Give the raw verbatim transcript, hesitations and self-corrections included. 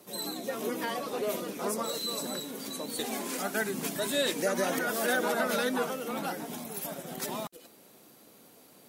दे दे दे